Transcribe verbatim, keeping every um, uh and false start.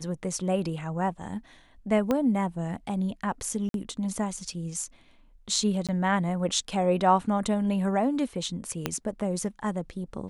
with this lady, however, there were never any absolute necessities. She had a manner which carried off not only her own deficiencies but those of other people.